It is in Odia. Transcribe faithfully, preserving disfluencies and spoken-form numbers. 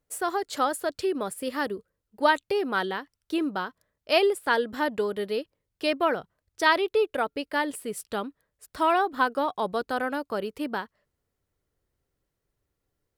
ଉଣେଇଶଶହ ଛଅଷଠି ମସିହାରୁ ଗ୍ୱାଟେମାଲା କିମ୍ବା ଏଲ୍ ସାଲ୍‌ଭାଡୋର୍‌ରେ କେବଳ ଚାରିଟି ଟ୍ରପିକାଲ୍ ସିଷ୍ଟମ୍ ସ୍ଥଳଭାଗ ଅବତରଣ କରିଥିବା